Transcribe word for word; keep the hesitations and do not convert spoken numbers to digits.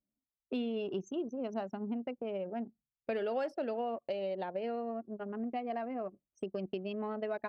Y y sí, sí, o sea, son gente que, bueno pero luego eso, luego, eh, la veo normalmente a ella la veo, si coincidimos de vaca